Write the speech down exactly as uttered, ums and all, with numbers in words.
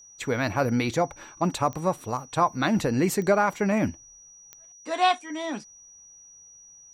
Two women had a meet-up on top of a flat-top mountain. Lisa, good afternoon. Good afternoon.